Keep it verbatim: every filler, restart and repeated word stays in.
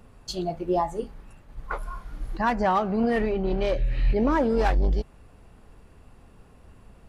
ရှင်လည်းပြပြစီဒါကြောင့်လူငယ်တွေအနေနဲ့မြမရိုးရာယဉ်ကျေး